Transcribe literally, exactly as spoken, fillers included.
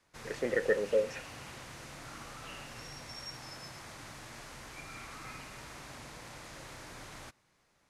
Es un recuerdo, ¿sabes?